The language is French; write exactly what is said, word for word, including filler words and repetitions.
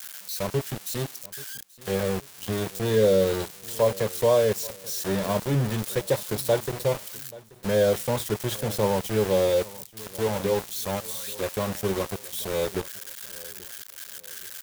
c'est un peu plus petit. Et, euh, j'ai été euh, trois à quatre fois et c'est- c'est un peu une ville très carte postale comme ça. Mais euh, je pense que plus qu'on s'aventure euh, plutôt en dehors du centre, il y a plein de choses un peu plus euh, de